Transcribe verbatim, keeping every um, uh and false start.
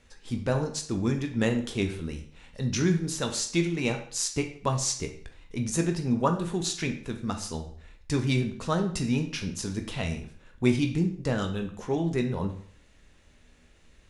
He balanced the wounded man carefully and drew himself steadily up step by step, exhibiting wonderful strength of muscle, till he had climbed to the entrance of the cave, where he bent down and crawled in on